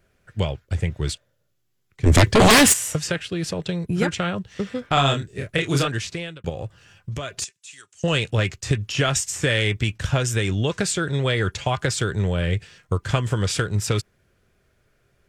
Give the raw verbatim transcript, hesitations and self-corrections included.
well, I think was convicted yes. of sexually assaulting yep. her child. Mm-hmm. Um, it, it was understandable. But to your point, like to just say because they look a certain way or talk a certain way or come from a certain social